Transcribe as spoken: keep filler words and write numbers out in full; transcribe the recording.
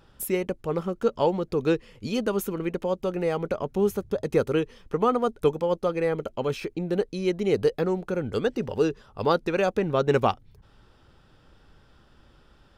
සියයට පනහක අවම තොග ඊයේ දවස වන විට පවත්වාගෙන යාමට අපොහොසත්ව ඇති අතර ප්‍රමාණවත් තොග පවත්වාගෙන යාමට අවශ්‍ය ඉන්ධන ඊයේ දිනේද ඇනවුම් කර නොමැති බව අමාත්‍යවරයා පෙන්වා දෙනවා.